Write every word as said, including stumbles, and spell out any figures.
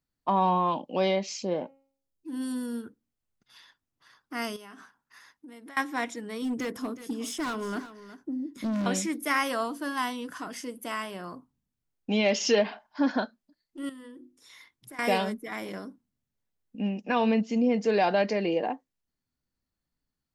嗯，我也是。嗯，哎呀，没办法，只能硬着头皮上了。嗯，考嗯，试加油，芬兰语考试加油。你也是。嗯，加油行，加油。嗯，那我们今天就聊到这里了。